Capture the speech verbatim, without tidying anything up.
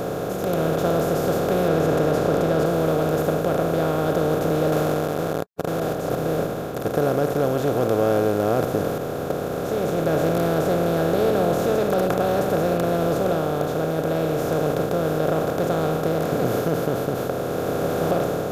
Sì, non c'ha lo stesso spirito che se te lo ascolti da solo quando stai un po' arrabbiato, ti devi allenare. E te la metti la musica quando vai a allenarti? Sì, sì, beh, se mi, se mi alleno, sia se vado in palestra, se mi alleno da sola, c'è la mia playlist con tutto il rock pesante.